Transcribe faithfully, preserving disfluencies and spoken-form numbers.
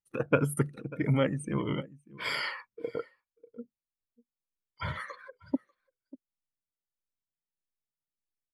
Estoy quemadísimo, quemadísimo.